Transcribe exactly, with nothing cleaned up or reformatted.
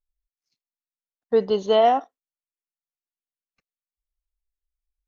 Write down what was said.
Le désert.